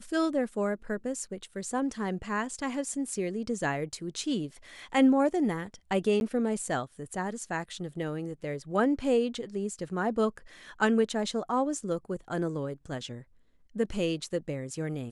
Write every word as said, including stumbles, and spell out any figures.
fulfill therefore a purpose which for some time past I have sincerely desired to achieve, and more than that, I gain for myself the satisfaction of knowing that there is one page at least of my book on which I shall always look with unalloyed pleasure, the page that bears your name.